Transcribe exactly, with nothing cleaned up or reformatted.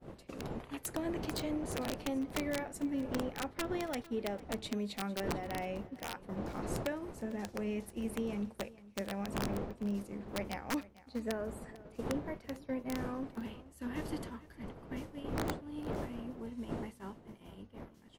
let's go in the kitchen so I can figure out something to eat. I'll probably like heat up a chimichanga that I got from Costco, so that way it's easy and quick, because I want something quick and easy right now. Giselle's taking her test right now. Okay, so I have to talk kind of quietly. Usually I would make myself an egg and mashed